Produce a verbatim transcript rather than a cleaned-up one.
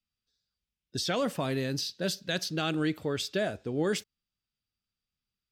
The seller finance, that's that's non-recourse debt. The worst